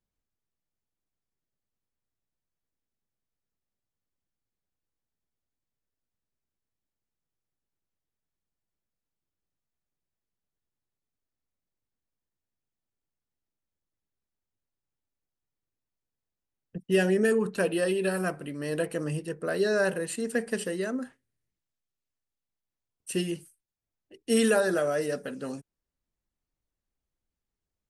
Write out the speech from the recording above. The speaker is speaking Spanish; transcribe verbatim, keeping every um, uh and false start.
Y a mí me gustaría ir a la primera que me dijiste, Playa de Arrecifes, que se llama. Sí, y la de la Bahía, perdón.